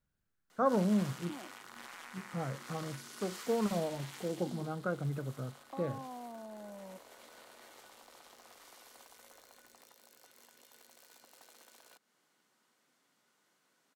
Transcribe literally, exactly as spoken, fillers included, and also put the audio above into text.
多分、いはい、あの、そこの広告も何回か見たことあって、あ